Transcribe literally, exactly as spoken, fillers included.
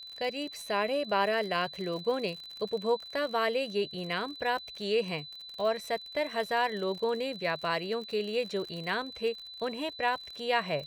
करीब साढ़े बारह लाख लोगों ने उपभोक्ता वाले ये इनाम प्राप्त किए हैं और सत्तर हजार लोगों ने व्यापारियों के लिए जो इनाम थे, उन्हें प्राप्त किया है।